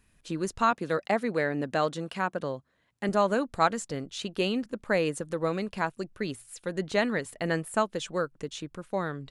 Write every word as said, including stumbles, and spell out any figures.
She was popular everywhere in the Belgian capital, and although Protestant, she gained the praise of the Roman Catholic priests for the generous and unselfish work that she performed.